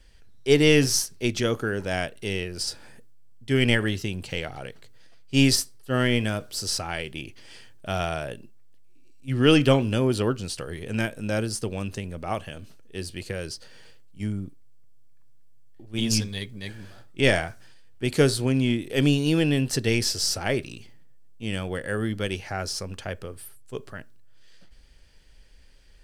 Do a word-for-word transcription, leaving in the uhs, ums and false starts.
it is a Joker that is doing everything chaotic. He's throwing up society. Uh, you really don't know his origin story, and that and that is the one thing about him, is because you. He's you, an enigma. Yeah, because when you, I mean, even in today's society, you know, where everybody has some type of footprint.